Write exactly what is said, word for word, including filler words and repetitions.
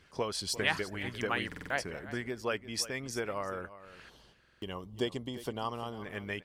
closest thing yeah, that we that we right, to right. because like these things that are, you know, they can be phenomenon and, and they